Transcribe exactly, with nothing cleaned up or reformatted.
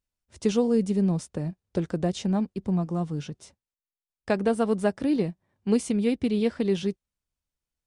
В тяжелые девяностые только дача нам и помогла выжить. Когда завод закрыли, мы с семьей переехали жить